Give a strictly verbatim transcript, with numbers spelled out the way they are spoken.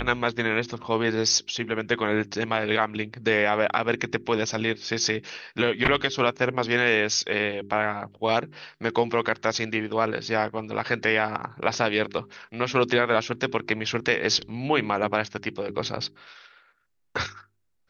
ganan más dinero en estos hobbies es simplemente con el tema del gambling, de a ver, a ver qué te puede salir. Sí, sí. Lo- yo lo que suelo hacer más bien es, eh, para jugar, me compro cartas individuales ya cuando la gente ya las ha abierto. No suelo tirar de la suerte porque mi suerte es muy mala para este tipo de cosas.